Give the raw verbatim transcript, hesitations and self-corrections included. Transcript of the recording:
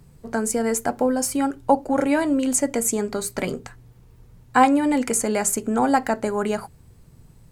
La importancia de esta población ocurrió en mil setecientos treinta, año en el que se le asignó la categoría